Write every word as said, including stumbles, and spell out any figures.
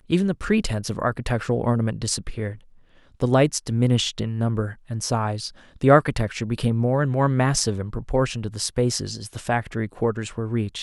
Even the pretense of architectural ornament disappeared. The lights diminished in number and size. The architecture became more and more massive in proportion to the spaces as the factory quarters were reached.